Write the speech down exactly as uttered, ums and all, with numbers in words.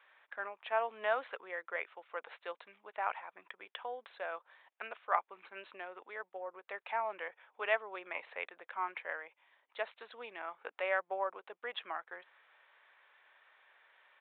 Colonel Chettle knows that we are grateful for the Stilton without having to be told so, and the Froplinsons know that we are bored with their calendar, whatever we may say to the contrary, just as we know that they are bored with the bridge markers.